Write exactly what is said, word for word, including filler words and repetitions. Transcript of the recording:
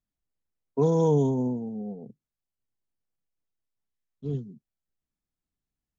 うーん。うん。